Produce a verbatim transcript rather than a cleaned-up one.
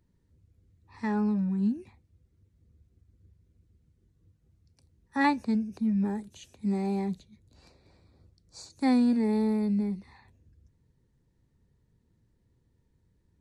Halloween. I didn't do much today. I just stayed in and